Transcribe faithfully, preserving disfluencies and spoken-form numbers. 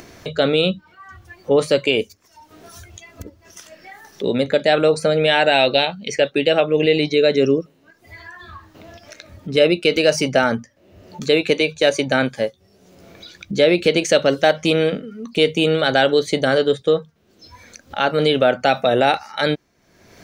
कमी हो सके। तो उम्मीद करते हैं आप लोग समझ में आ रहा होगा। इसका पीडीएफ आप लोग ले लीजिएगा ज़रूर। जैविक खेती का सिद्धांत, जैविक खेती का क्या सिद्धांत है? जैविक खेती की सफलता तीन के तीन आधारभूत सिद्धांत है दोस्तों। आत्मनिर्भरता पहला,